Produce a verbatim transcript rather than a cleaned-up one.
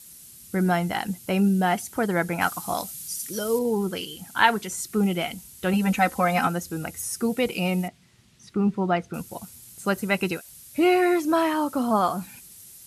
Remind them they must pour the rubbing alcohol slowly. I would just spoon it in. Don't even try pouring it on the spoon. Like scoop it in spoonful by spoonful. So let's see if I can do it. Here's my alcohol.